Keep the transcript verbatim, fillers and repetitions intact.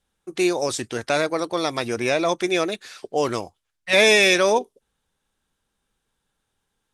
contigo o si tú estás de acuerdo con la mayoría de las opiniones o no. Pero